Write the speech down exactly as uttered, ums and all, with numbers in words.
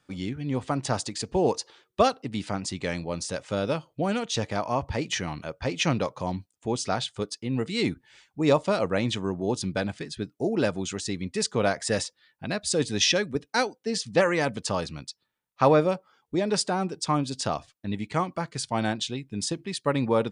you and your fantastic support. But if you fancy going one step further, why not check out our Patreon at patreon.com forward slash foot in review. We offer a range of rewards and benefits, with all levels receiving Discord access and episodes of the show without this very advertisement. However, we understand that times are tough, and if you can't back us financially, then simply spreading word of